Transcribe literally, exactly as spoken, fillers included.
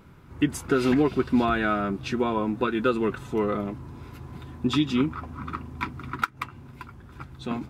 It doesn't work with my uh, Chihuahua, but it does work for uh, Gigi. So